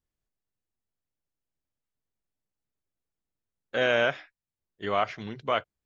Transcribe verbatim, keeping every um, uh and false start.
É, eu acho muito bacana.